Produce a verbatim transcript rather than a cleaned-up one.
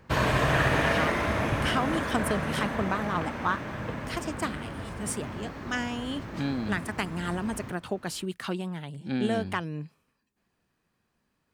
เขามีคอนเซิร์นคล้ายๆคนบ้านเราแหละว่าค่าใช้จ่ายจะเสียเยอะไหมหลังจากแต่งงานแล้วมันจะกระทบกับชีวิตเขายังไงเลิกกัน